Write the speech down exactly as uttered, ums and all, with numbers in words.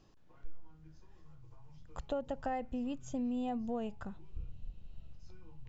кто такая певица mia boyka